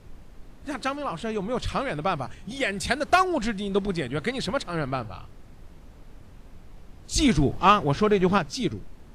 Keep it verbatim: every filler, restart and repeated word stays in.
那张明老师有没有长远的办法？眼前的当务之急你都不解决，给你什么长远办法？记住啊，我说这句话，记住。